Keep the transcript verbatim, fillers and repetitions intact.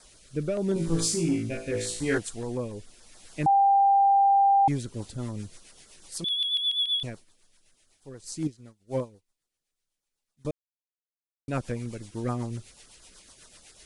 The bellman perceived that their spirits were low, and musical tone, some kept for a season of woe, but nothing but groan.